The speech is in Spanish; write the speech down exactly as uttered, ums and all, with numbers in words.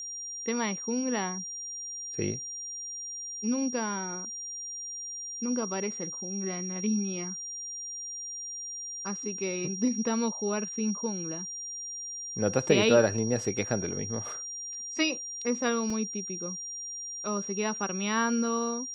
Tema de jungla, Sí. nunca, nunca aparece el jungla en la línea, así que intentamos jugar sin jungla. ¿Notaste Si que todas hay, las líneas se quejan de lo mismo? sí, es algo muy típico. O se queda farmeando,